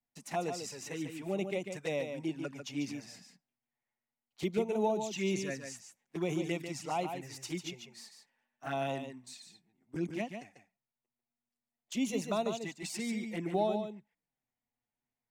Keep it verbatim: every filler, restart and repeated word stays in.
to tell us. He says, hey, if you want to get to there, we need to look at Jesus. Keep looking towards Jesus, the way he lived his life and his teachings, and we'll get there. Jesus managed it. You see, in one